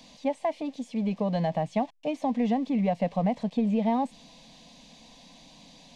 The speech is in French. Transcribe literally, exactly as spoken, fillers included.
qui a sa fille qui suit des cours de natation et son plus jeune qui lui a fait promettre qu'ils iraient ensemble.